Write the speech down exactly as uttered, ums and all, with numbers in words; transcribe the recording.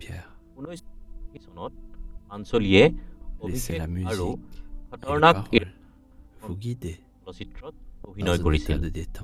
Pierre. Laissez la musique et les paroles vous guider dans un état de détente.